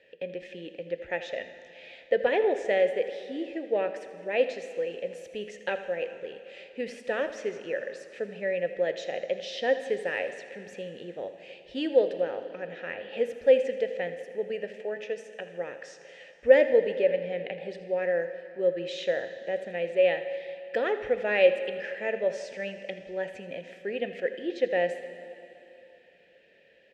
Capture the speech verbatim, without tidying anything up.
and defeat and depression. The Bible says that he who walks righteously and speaks uprightly, who stops his ears from hearing of bloodshed and shuts his eyes from seeing evil, he will dwell on high. His place of defense will be the fortress of rocks. Bread will be given him, and his water will be sure. That's in Isaiah. God provides incredible strength and blessing and freedom for each of us